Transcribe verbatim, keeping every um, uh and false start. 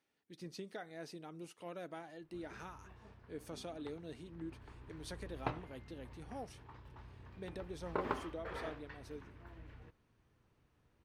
Hvis din tilgang er at sige, nu skrotter jeg bare alt det, jeg har, øh, for så at lave noget helt nyt, jamen så kan det ramme rigtig, rigtig hårdt. Men der bliver så hurtigt stødt op og sagt, jamen altså,